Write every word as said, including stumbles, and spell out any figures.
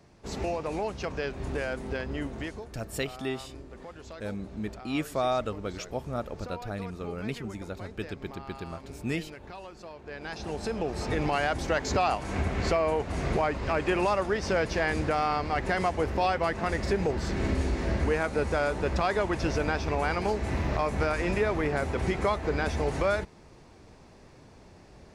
tatsächlich ähm, mit Eva darüber gesprochen hat, ob er da teilnehmen soll oder nicht, und sie gesagt hat, bitte, bitte, bitte macht es nicht. So I did a lot of research and um, I came up with five iconic symbols. We have the, the, the tiger, which is a national animal of uh, India. We have the peacock, the national bird.